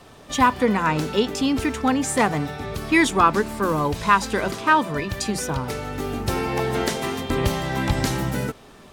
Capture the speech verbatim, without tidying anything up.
Chapter nine, eighteen through twenty-seven. Here's Robert Furrow, pastor of Calvary, Tucson.